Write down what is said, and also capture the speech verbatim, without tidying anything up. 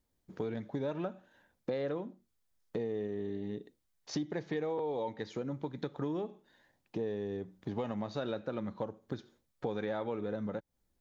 podrían cuidarla, pero eh, sí prefiero, aunque suene un poquito crudo, que pues bueno, más adelante a lo mejor pues podría volver a embarazar.